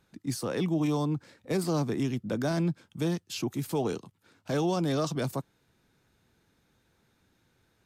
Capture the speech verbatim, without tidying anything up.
ישראל גוריון, עזרא ואירית דגן ושוקי פורר. האירוע נערך בהפקה